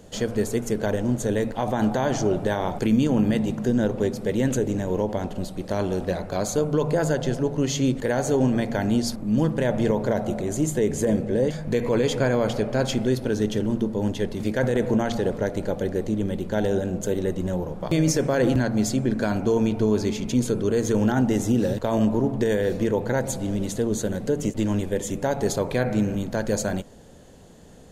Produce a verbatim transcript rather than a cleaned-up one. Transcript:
șefi de secție care nu înțeleg avantajul de a primi un medic tânăr cu experiență din Europa într-un spital de acasă, blochează acest lucru și creează un mecanism mult prea birocratic. Există exemple de colegi care au așteptat și doisprezece luni după un certificat de recunoaștere practică a pregătirii medicale în țările din Europa. Mie mi se pare inadmisibil ca în două mii douăzeci și cinci să dureze un an de zile ca un grup de birocrați din Ministerul Sănătății, din universitate sau chiar din unitatea sanitară